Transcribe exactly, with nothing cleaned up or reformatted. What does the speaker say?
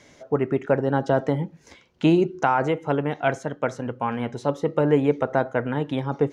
वो रिपीट कर देना चाहते हैं कि ताज़े फल में अड़सठ परसेंट पानी है। तो सबसे पहले ये पता करना है कि यहाँ पे